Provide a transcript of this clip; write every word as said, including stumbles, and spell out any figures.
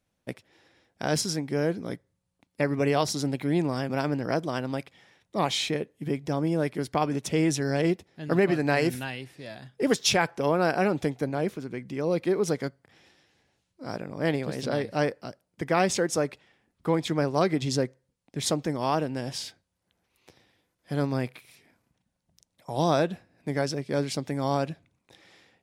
like, oh, this isn't good. Like, everybody else is in the green line, but I'm in the red line. I'm like, oh shit, you big dummy. Like, it was probably the taser, right? And or maybe the, the knife. The knife, yeah. It was checked though. And I, I don't think the knife was a big deal. Like, it was like a, I don't know. Anyways, I, I, I, the guy starts like going through my luggage. He's like, there's something odd in this. And I'm like, odd? And the guy's like, yeah, there's something odd.